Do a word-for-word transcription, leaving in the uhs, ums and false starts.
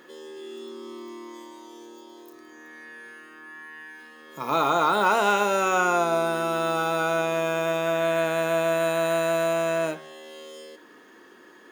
ಆ